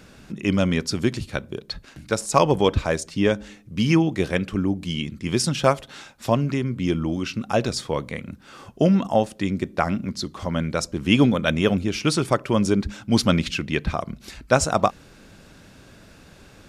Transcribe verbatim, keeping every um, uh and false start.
immer mehr zur Wirklichkeit wird. Das Zauberwort heißt hier Biogerontologie, die Wissenschaft von den biologischen Altersvorgängen. Um auf den Gedanken zu kommen, dass Bewegung und Ernährung hier Schlüsselfaktoren sind, muss man nicht studiert haben. Das aber